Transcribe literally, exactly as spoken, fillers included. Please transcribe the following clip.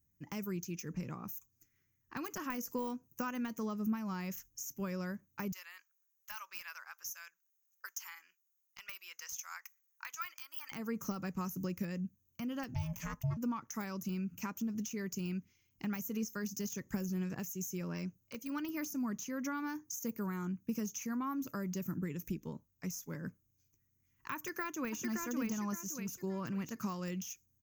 Every teacher paid off. I went to high school, thought I met the love of my life. Spoiler, I didn't. That'll be another episode. Or ten. And maybe a diss track. I joined any and every club I possibly could. Ended up being captain of the mock trial team, captain of the cheer team, and my city's first district president of F C C L A. If you want to hear some more cheer drama, stick around, because cheer moms are a different breed of people, I swear. After graduation, After graduation I started dental assisting school and went to college.